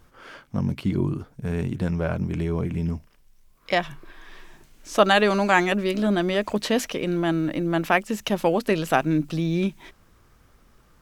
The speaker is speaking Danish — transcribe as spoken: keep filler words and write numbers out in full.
når man kigger ud øh, i den verden, vi lever i lige nu. Ja, sådan er det jo nogle gange, at virkeligheden er mere grotesk, end man, end man faktisk kan forestille sig, at den blive.